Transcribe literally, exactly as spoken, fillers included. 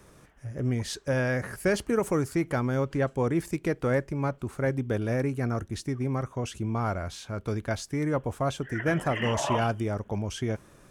Εμείς. Ε, χθες πληροφορηθήκαμε ότι απορρίφθηκε το αίτημα του Φρέντι Μπελέρη για να ορκιστεί δήμαρχος Χιμάρας. Το δικαστήριο αποφάσισε ότι δεν θα δώσει άδεια ορκομοσία